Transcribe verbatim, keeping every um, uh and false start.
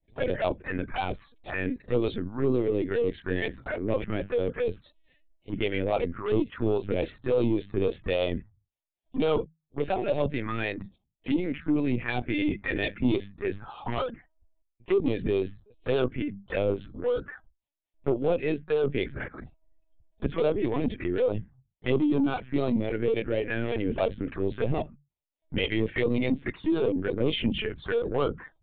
BetterHelp in the past, and it was a really, really great experience. I loved my therapist. He gave me a lot of great tools that I still use to this day. You know, without a healthy mind, being truly happy and at peace is hard. The good news is, therapy does work. But what is therapy exactly? It's whatever you want it to be, really. Maybe you're not feeling motivated right now and you would like some tools to help. Maybe you're feeling insecure in relationships or at work.